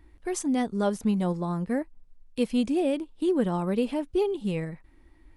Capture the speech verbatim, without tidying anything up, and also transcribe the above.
Personette loves me no longer. If he did, he would already have been here.